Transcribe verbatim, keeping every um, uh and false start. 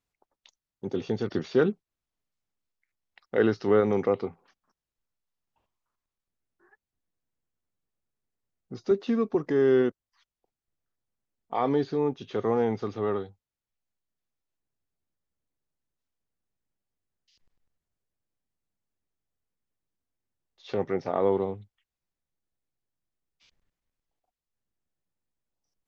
Inteligencia artificial. Ahí le estuve dando un rato. Está chido porque... Ah, me hice un chicharrón en salsa verde. Chicharrón prensado, bro.